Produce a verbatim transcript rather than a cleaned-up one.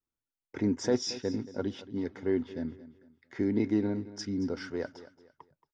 Prinzesschen richten ihr Krönchen, Königinnen ziehen das Schwert.